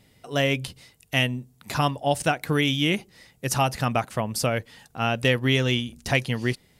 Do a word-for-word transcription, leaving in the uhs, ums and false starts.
leg and come off that career year, it's hard to come back from. So uh, they're really taking a risk